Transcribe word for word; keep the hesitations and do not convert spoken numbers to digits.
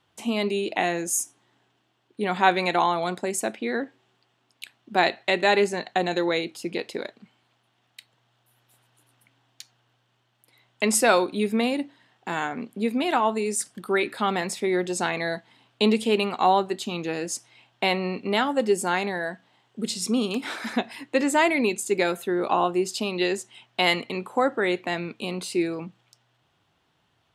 handy as, you know, having it all in one place up here, but that isn't another way to get to it. And so you've made um, you've made all these great comments for your designer, indicating all of the changes, and now the designer, which is me, the designer needs to go through all of these changes and incorporate them into